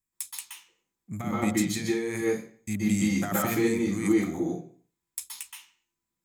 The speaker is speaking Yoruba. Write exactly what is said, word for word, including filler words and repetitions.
Bá Beach jẹ́ ibi ìgbafẹ́ ní ìlú Èkó.